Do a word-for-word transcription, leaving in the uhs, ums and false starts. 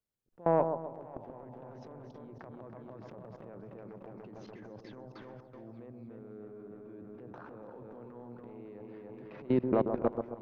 Pas pour une personne qui est capable de s'adapter avec n'importe quelle situation, ou même euh, d'être euh, autonome et, et de créer de la,